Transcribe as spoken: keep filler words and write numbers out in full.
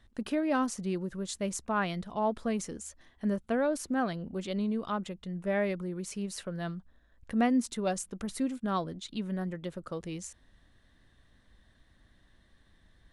the curiosity with which they spy into all places, and the thorough smelling which any new object invariably receives from them, commends to us the pursuit of knowledge even under difficulties.